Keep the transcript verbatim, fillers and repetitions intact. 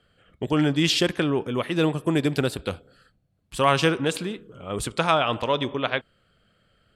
ممكن ان دي الشركه الوحيده اللي ممكن اكون ندمت ان انا سبتها بصراحه. نسلي وسبتها عن تراضي وكل حاجه،